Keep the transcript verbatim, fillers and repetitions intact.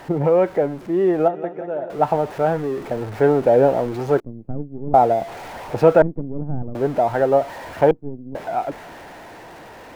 اللي هو كان في لقطه كده لاحمد فهمي كان في فيلم تقريبا او مسلسل كان مش عارف بيقول على، بس هو تقريبا كان بيقولها على بنت او حاجه اللي هو خايف